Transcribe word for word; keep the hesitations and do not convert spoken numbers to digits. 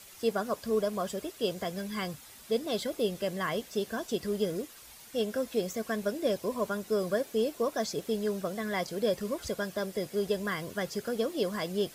Chị Võ Ngọc Thu đã mở sổ tiết kiệm tại ngân hàng. Đến nay số tiền kèm lãi chỉ có chị Thu giữ. Hiện câu chuyện xoay quanh vấn đề của Hồ Văn Cường với phía cố ca sĩ Phi Nhung vẫn đang là chủ đề thu hút sự quan tâm từ cư dân mạng và chưa có dấu hiệu hạ nhiệt.